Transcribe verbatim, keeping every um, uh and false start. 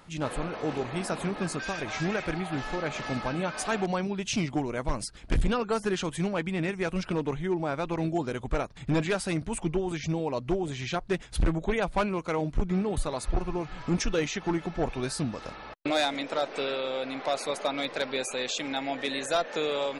Gii naționale Odorhei s-a ținut însă tare și nu le-a permis lui Florea și compania să aibă mai mult de cinci goluri avans. Pe final, gazdele și-au ținut mai bine nervii atunci când Odorheiul mai avea doar un gol de recuperat. Energia s-a impus cu douăzeci și nouă la douăzeci și șapte spre bucuria fanilor care au umplut din nou sala sporturilor în ciuda eșecului cu Portul de sâmbătă. Noi am intrat în impasul ăsta, noi trebuie să ieșim, ne-am mobilizat.